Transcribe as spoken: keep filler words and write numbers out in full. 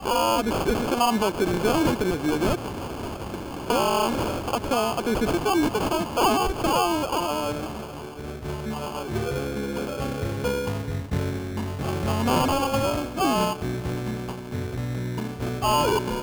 Uh, this, this is the number of the internet. Uh, at, uh, at the system, uh, uh, uh,